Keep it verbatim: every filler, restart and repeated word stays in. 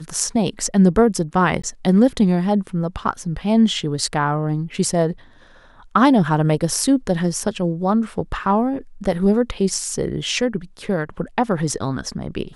the snakes and the bird's advice, and lifting her head from the pots and pans she was scouring, she said, "I know how to make a soup that has such a wonderful power that whoever tastes it is sure to be cured, whatever his illness may be."